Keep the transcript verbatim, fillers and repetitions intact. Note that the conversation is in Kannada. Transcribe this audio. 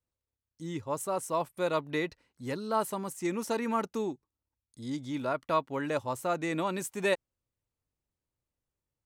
ಈ ಹೊಸ ಸಾಫ್ಟ್ವೇರ್ ಅಪ್ಡೇಟ್ ಎಲ್ಲಾ ಸಮಸ್ಯೆನೂ ಸರಿ ಮಾಡ್ತು. ಈಗ್ ಈ ಲ್ಯಾಪ್ಟಾಪ್ ಒಳ್ಳೆ ಹೊಸಾದೇನೋ ಅನ್ಸ್ತಿದೆ!